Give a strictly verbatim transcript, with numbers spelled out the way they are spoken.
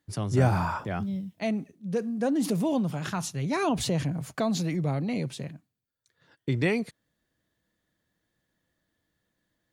Ja. ja. Nee. En d- dan is de volgende vraag, gaat ze er ja op zeggen? Of kan ze er überhaupt nee op zeggen? Ik denk...